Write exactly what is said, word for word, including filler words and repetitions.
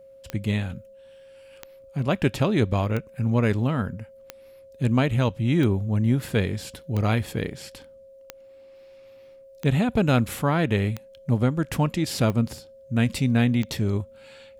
began. I'd like to tell you about it and what I learned. It might help you when you faced what I faced. It happened on Friday, November twenty-seventh, nineteen ninety-two,